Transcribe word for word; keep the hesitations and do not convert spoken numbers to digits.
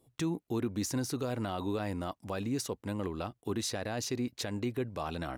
To ഒരു ബിസിനസ്സുകാരനാകുക എന്ന വലിയ സ്വപ്നങ്ങളുള്ള ഒരു ശരാശരി ചണ്ഡീഗഡ് ബാലനാണ്.